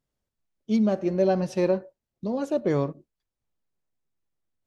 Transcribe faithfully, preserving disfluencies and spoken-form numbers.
y me atiende la mesera, no va a ser peor.